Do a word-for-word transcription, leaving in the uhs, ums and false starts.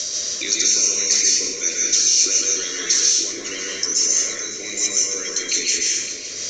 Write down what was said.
Use the following input methods. Select parameters, one parameter file, one file per application.